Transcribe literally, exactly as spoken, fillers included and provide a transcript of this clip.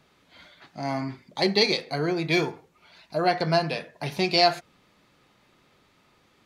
Um, I dig it. I really do. I recommend it. I think after